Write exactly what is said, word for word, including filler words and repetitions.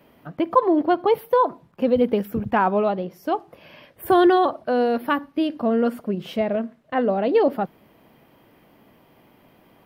Comunque questo che vedete sul tavolo adesso sono eh, fatti con lo squisher. Allora io ho fatto